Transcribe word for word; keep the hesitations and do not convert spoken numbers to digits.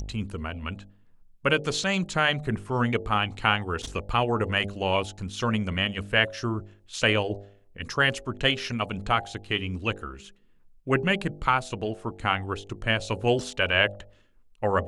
fourteenth Amendment, but at the same time conferring upon Congress the power to make laws concerning the manufacture, sale, and transportation of intoxicating liquors, would make it possible for Congress to pass a Volstead Act or a